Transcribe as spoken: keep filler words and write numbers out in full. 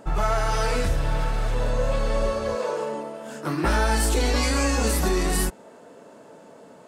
I'm asking you, is this